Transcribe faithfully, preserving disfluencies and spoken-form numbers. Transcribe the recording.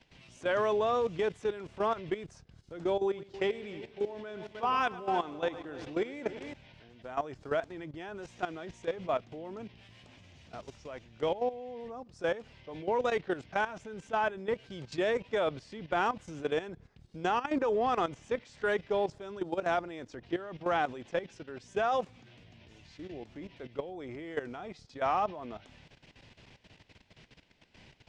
Sarah Lowe gets it in front and beats the goalie Katie Poorman. five one Lakers lead. And Valley threatening again, this time nice save by Poorman. That looks like a goal, nope, save. But more Lakers pass inside of Nikki Jacobs. She bounces it in. nine to one on six straight goals. Findlay would have an answer. Kira Bradley takes it herself. She will beat the goalie here. Nice job on the